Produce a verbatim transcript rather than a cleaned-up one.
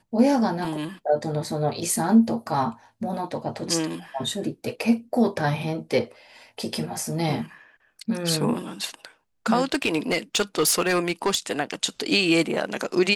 親が亡くなっうん、た後のその遺産とか、物とか土地とかうん、の処理って結構大変って聞きますうん。ね。うん。そうなんです。買ううん。ときにね、ちょっとそれを見越して、なんかちょっといいエリア、なんか売り